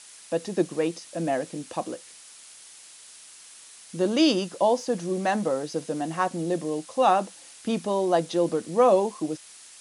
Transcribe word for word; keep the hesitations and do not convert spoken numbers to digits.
but to the great American public. The League also drew members of the Manhattan Liberal Club, people like Gilbert Rowe, who was